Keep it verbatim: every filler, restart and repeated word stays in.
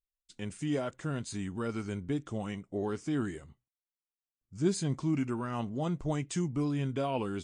in fiat currency rather than Bitcoin or Ethereum. This included around one point two billion dollars